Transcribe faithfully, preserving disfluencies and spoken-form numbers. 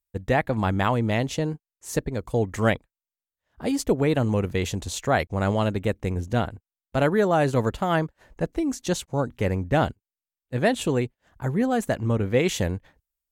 the deck of my Maui mansion, sipping a cold drink. I used to wait on motivation to strike when I wanted to get things done, but I realized over time that things just weren't getting done. Eventually, I realized that motivation